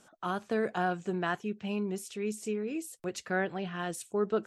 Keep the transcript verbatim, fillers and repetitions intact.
author of the Matthew Paine Mystery Series, which currently has four books